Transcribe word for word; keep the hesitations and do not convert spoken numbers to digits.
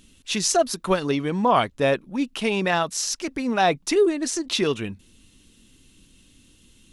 She subsequently remarked that we came out skipping like two innocent children.